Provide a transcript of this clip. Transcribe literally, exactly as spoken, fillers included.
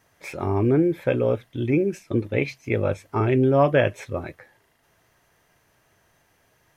Samen verläuft links und rechts jeweils ein Lorbeerzweig.